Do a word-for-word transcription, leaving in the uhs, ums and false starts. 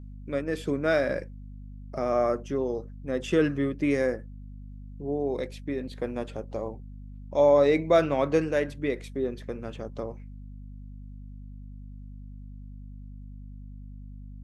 मैंने सुना है आ, जो नेचुरल ब्यूटी है वो एक्सपीरियंस करना चाहता हूँ, और एक बार नॉर्दर्न लाइट्स भी एक्सपीरियंस करना चाहता हूँ।